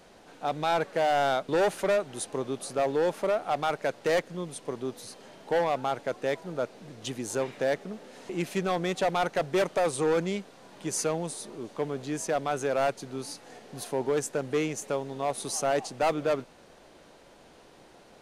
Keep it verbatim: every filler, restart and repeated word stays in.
a marca Lofra, dos produtos da Lofra, a marca Tecno, dos produtos com a marca Tecno, da divisão Tecno, e finalmente a marca Bertazzoni, que são, os, como eu disse, a Maserati dos, dos fogões, também estão no nosso site w w w